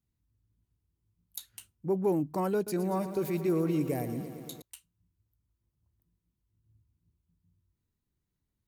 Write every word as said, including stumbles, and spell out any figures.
gbogbo nǹkan ló ti wọ́n tó fi dé orí gàrí